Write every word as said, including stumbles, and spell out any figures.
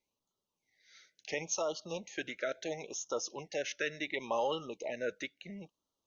Kennzeichnend für die Gattung ist das unterständige Maul mit einer dicken